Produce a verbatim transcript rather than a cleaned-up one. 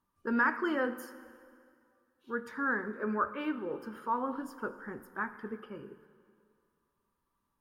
The Macleods returned and were able to follow his footprints back to the cave.